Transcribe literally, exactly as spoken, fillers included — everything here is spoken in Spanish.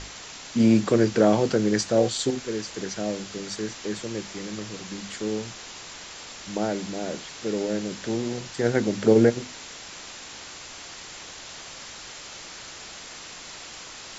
Y con el trabajo también he estado súper estresado, entonces eso me tiene, mejor dicho, mal, mal. Pero bueno, ¿tú tienes algún problema?